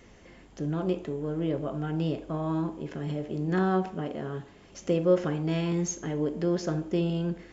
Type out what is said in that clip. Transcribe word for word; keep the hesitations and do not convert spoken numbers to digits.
do not need to worry about money at all if I have enough like uh stable finance I would do something